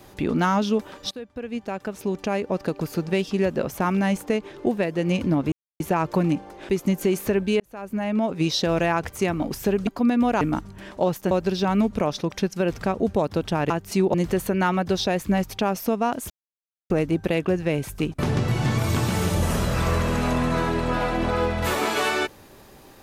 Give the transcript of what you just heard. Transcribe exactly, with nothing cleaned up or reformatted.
špijunažu, što je prvi takav slučaj otkako su dve hiljade osamnaeste. uvedeni novi zakoni. Pisnice iz Srbije saznajemo više o reakcijama u Srbiji komemoracijama. Ostane održanu prošlog četvrtka u Potočari. Ostanite sa nama do šesnaest časova, sledi pregled vesti.